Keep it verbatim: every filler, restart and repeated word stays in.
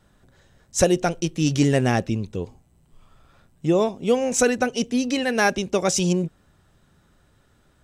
salitang itigil na natin to. Yo, yung salitang itigil na natin to kasi hindi